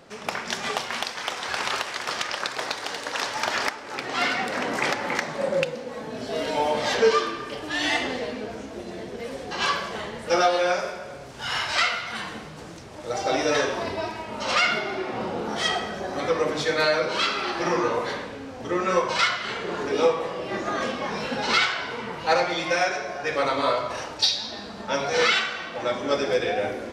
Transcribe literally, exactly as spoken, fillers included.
Dan ahora la salida de nuestro profesional Bruno. Bruno Peló, ara militar de Panamá, antes la curva de Pereira.